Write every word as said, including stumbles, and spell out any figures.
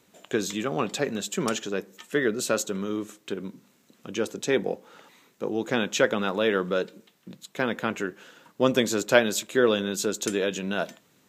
because you don't want to tighten this too much, because I figure this has to move to adjust the table. But we'll kind of check on that later. But it's kind of contra. One thing says tighten it securely, and it says to the edge and nut.